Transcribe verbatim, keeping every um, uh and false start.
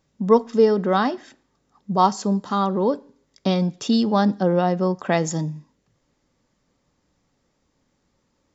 Brookvale Drive Bah Soon Pah Road and T one Arrival Crescent